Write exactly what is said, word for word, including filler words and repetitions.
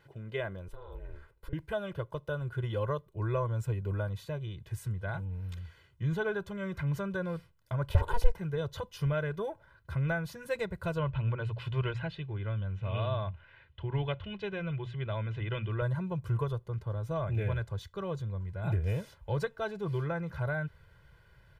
공개하면서 음. 불편을 겪었다는 글이 여럿 올라오면서 이 논란이 시작이 됐습니다. 음. 윤석열 대통령이 당선된 후 아마 기억하실 텐데요. 첫 주말에도 강남 신세계백화점을 방문해서 구두를 사시고 이러면서 음. 도로가 통제되는 모습이 나오면서 이런 논란이 한번 불거졌던 터라서 네. 이번에 더 시끄러워진 겁니다. 네. 어제까지도 논란이 가라앉